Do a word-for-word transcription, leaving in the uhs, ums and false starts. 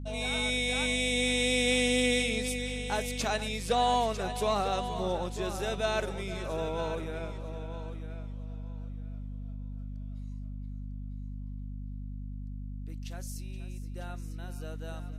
از کنیزان تو هم معجزه برمی آید. به کسی دم نزدم